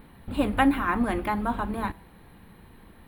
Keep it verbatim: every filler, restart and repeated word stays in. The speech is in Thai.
เห็นปัญหาเหมือนกันป่ะครับเนี่ย